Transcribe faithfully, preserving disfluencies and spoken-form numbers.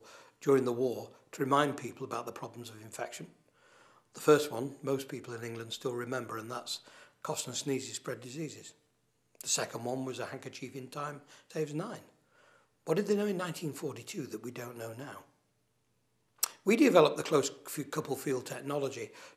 during the war to remind people about the problems of infection. The first one, most people in England still remember, and that's coughs and sneezes spread diseases. The second one was a handkerchief in time saves nine. What did they know in nineteen forty-two that we don't know now? We developed the close couple field technology